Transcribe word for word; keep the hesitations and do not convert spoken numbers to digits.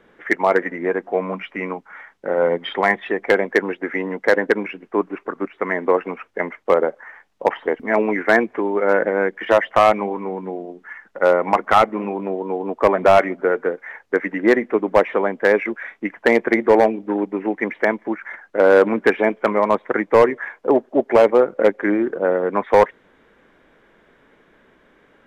afirmar a Vidigueira como um destino uh, de excelência, quer em termos de vinho, quer em termos de todos os produtos também endógenos que temos para oferecer. É um evento uh, que já está no, no, no, uh, marcado no, no, no calendário da, da, da Vidigueira e todo o Baixo Alentejo e que tem atraído ao longo do, dos últimos tempos uh, muita gente também ao nosso território, o, o que leva a que uh, não só